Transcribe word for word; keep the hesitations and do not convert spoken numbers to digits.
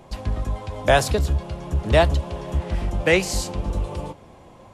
Basket, net, base,